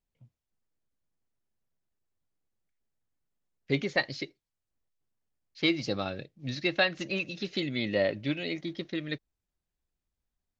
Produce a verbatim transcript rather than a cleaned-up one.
Peki sen şey, şey diyeceğim abi. Müzik Efendisi'nin ilk iki filmiyle, Dune'un ilk iki filmiyle